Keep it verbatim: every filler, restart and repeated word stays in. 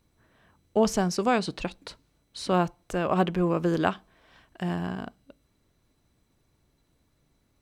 Och sen så var jag så trött så att, och hade behov av vila.